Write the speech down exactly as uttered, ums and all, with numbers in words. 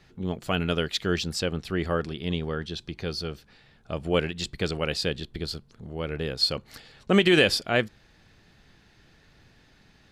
You won't find another Excursion seven three hardly anywhere just because of, of what it just because of what I said, just because of what it is. So let me do this. I've